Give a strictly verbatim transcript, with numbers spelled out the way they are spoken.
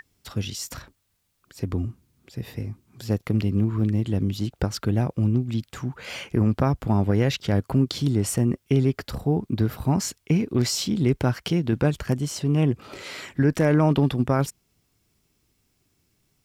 Registre. C'est bon, c'est fait. Vous êtes comme des nouveau-nés de la musique parce que là, on oublie tout et on part pour un voyage qui a conquis les scènes électro de France et aussi les parquets de bal traditionnels. Le talent dont on parle,